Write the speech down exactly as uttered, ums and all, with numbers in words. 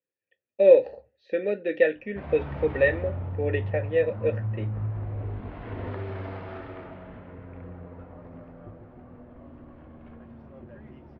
Or, ce mode de calcul pose problème pour les carrières heurtées.